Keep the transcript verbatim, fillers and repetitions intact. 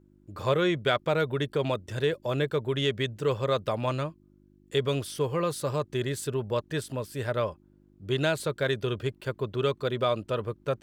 ଘରୋଇ ବ୍ୟାପାରଗୁଡ଼ିକ ମଧ୍ୟରେ ଅନେକଗୁଡ଼ିଏ ବିଦ୍ରୋହର ଦମନ ଏବଂ ଷୋହଳଶହ ତିରିଶ ରୁ ବତିଶ ମସିହାର ବିନାଶକାରୀ ଦୁର୍ଭିକ୍ଷକୁ ଦୂର କରିବା ଅନ୍ତର୍ଭୁକ୍ତ ଥିଲା ।